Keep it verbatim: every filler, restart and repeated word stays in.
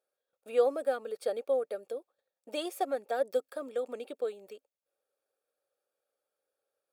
వ్యోమగాములు చనిపోవటంతో దేశమంతా దుఖంలో మునిగిపోయింది.